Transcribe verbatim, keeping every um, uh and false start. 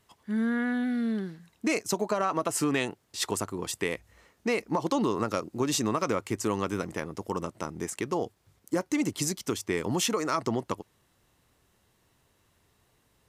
うーんでそこからまた数年試行錯誤してで、まあ、ほとんどなんかご自身の中では結論が出たみたいなところだったんですけど、やってみて気づきとして面白いなと思ったこと